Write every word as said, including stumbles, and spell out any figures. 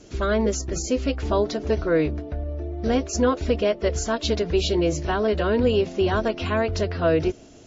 find the specific fault of the group. Let's not forget that such a division is valid only if the other character code is